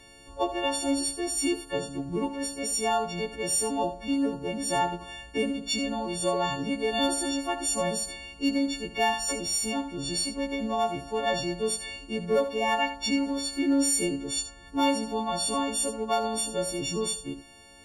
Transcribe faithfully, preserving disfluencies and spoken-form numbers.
Operações específicas do Grupo Especial de Repressão ao Crime Organizado permitiram isolar lideranças de facções, identificar seiscentos e cinquenta e nove foragidos e bloquear ativos financeiros. Mais informações sobre o balanço da Sejusp